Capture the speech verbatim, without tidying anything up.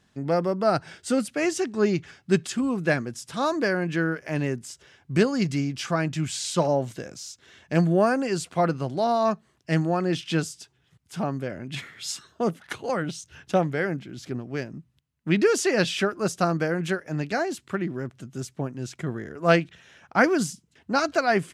Blah, blah, blah. So it's basically the two of them. It's Tom Berenger and it's Billy Dee trying to solve this. And one is part of the law and one is just Tom Berenger. So of course, Tom Berenger is going to win. We do see a shirtless Tom Berenger and the guy's pretty ripped at this point in his career. Like I was, not that I've